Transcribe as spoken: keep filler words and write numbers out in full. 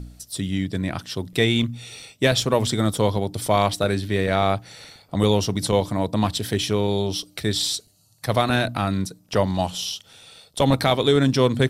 to you than the actual game. Yes, we're obviously going to talk about the farce that is V A R, and we'll also be talking about the match officials, Chris Kavanagh and John Moss. Dominic Calvert-Lewin and Jordan Pickford